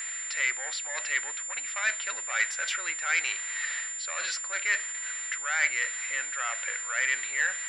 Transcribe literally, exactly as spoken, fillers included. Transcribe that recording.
table, small table, twenty-five kilobytes. That's really tiny. So I'll just click it, drag it, and drop it right in here.